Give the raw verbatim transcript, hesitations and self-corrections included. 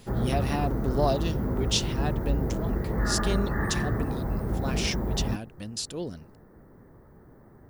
He had had blood, which had been drunk, skin, which had been eaten, flesh, which had been stolen.